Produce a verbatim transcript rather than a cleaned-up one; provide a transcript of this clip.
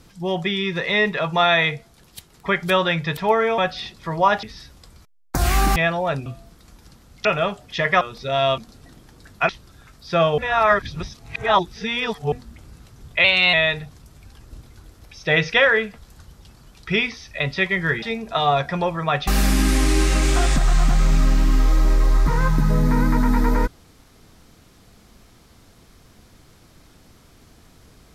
will be the end of my quick building tutorial. Much for watching the channel, and I don't know, check out those. Um, so I'll see you, and stay scary. Peace and chicken grease. Uh, come over to my channel.